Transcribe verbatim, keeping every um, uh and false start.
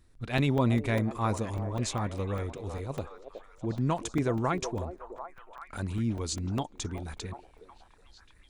But anyone who came either on one side of the road or the other would not be the right one, and he was not to be let in.